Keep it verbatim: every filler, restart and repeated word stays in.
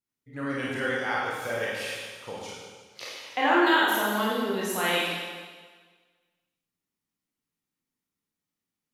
Ignoring a very apathetic culture. And I'm not someone who is like